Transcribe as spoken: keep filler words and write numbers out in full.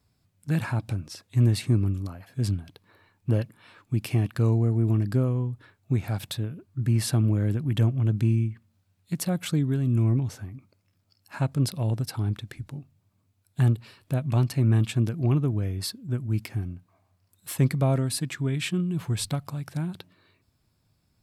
That happens in this human life, isn't it? That we can't go where we want to go, we have to be somewhere that we don't want to be. It's actually a really normal thing. Happens all the time to people. And that Bhante mentioned that one of the ways that we can think about our situation if we're stuck like that